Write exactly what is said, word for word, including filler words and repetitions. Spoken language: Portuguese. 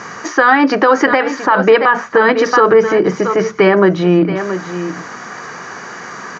Interessante, então você deve saber bastante sobre esse, esse sistema de...